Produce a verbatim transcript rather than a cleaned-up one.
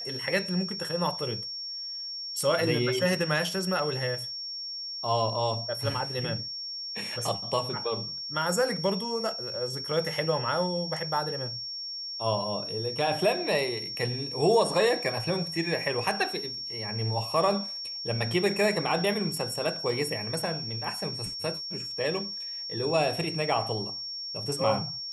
الحاجات اللي ممكن تخليني اعترض، سواء زي ايه؟ المشاهد اللي ملهاش لازمه او الهيافه. اه اه. افلام عادل امام. بس اتفق مع, برضه. مع ذلك برضو لا، ذكرياتي حلوه معاه وبحب عادل امام. اه اه، اللي كافلام كان وهو صغير كان افلامه كتير حلو، حتى في يعني مؤخرا لما كبر كده كان قاعد بيعمل مسلسلات كويسه. يعني مثلا من احسن المسلسلات اللي شفتها له اللي هو فرقه ناجي عطا الله، لو تسمع اه عنه.